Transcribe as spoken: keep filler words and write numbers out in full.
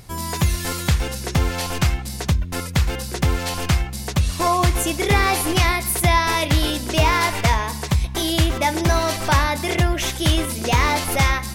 Хоть и дразнятся ребята, и давно подружки злятся,